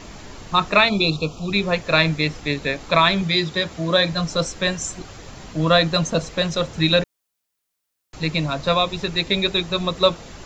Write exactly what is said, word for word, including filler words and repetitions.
हाँ crime based है पूरी भाई, क्राइम बेस्ड बेस्ड है, क्राइम बेस्ड है पूरा एकदम सस्पेंस, पूरा एकदम सस्पेंस और थ्रिलर। लेकिन हाँ जब आप इसे देखेंगे तो एकदम मतलब